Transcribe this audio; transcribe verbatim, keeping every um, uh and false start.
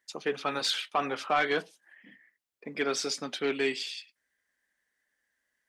ist auf jeden Fall eine spannende Frage. Ich denke, das ist natürlich